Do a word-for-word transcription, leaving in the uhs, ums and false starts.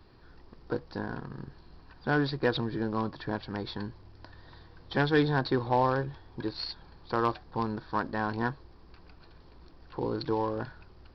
But um, so I just guess I'm just gonna go with the transformation. Transformation not too hard. You just start off pulling the front down here. Pull his door